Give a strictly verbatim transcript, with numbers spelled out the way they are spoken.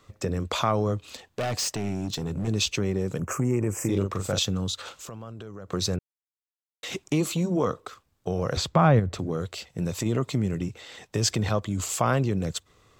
and empower backstage and administrative and creative theater professionals from underrepresented. If you work or aspire to work in the theater community, this can help you find your next